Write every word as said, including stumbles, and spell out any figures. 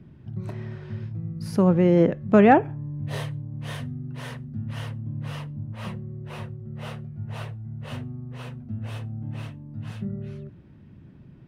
Så vi börjar.